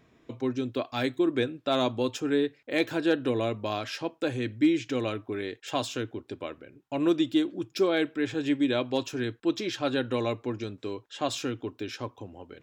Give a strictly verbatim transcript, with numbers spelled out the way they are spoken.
পর্যন্ত আয় করবেন তারা বছরে এক হাজার ডলার বা সপ্তাহে বিশ ডলার করে সাশ্রয় করতে পারবেন। অন্যদিকে উচ্চ আয়ের পেশাজীবীরা বছরে পঁচিশ হাজার ডলার পর্যন্ত সাশ্রয় করতে সক্ষম হবেন।